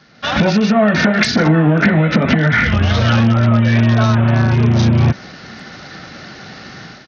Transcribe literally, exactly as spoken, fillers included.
This is our effects that we're working with up here.